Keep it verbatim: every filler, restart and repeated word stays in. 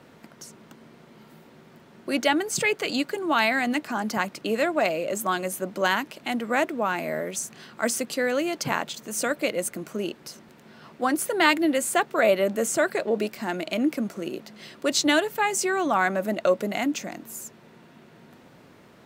We demonstrate that you can wire in the contact either way as long as the black and red wires are securely attached. The circuit is complete. Once the magnet is separated, the circuit will become incomplete, which notifies your alarm of an open entrance.